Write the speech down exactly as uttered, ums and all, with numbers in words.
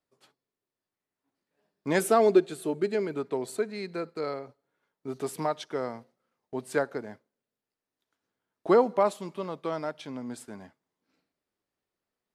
Не само да ти се обиди, ами да те осъди и да те, да те смачка от всякъде. Кое е опасното на този начин на мислене?